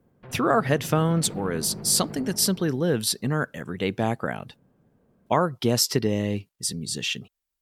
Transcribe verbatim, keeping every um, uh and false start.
through our headphones, or as something that simply lives in our everyday background. Our guest today is a musician.